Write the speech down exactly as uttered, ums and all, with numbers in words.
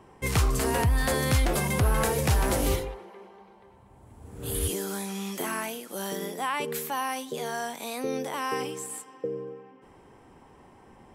You and I were like fire and ice.